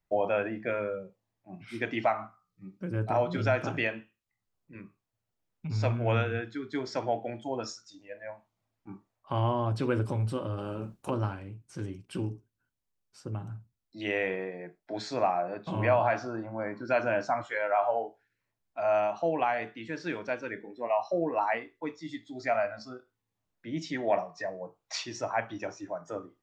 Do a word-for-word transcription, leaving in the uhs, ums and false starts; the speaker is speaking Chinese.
活的一个嗯一个地方，嗯，对对对，然后就在这边，嗯，生活的就就生活工作了十几年了，嗯，哦，就为了工作而过来这里住，是吗？也不是啦，主要还是因为就在这里上学，然后呃后来的确是有在这里工作了，后来会继续住下来呢是。比起我老家，我其实还比较喜欢这里。